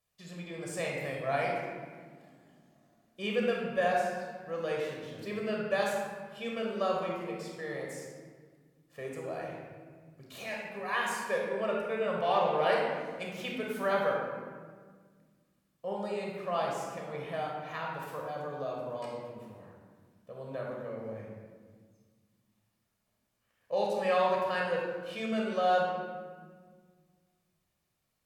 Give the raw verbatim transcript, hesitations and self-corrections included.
she's going to be doing the same thing, right? Even the best relationships, even the best human love we can experience fades away. We can't grasp it. We want to put it in a bottle, right? And keep it forever. Only in Christ can we have, have the forever love we're all looking for, that will never go away. Ultimately, all the kind of human love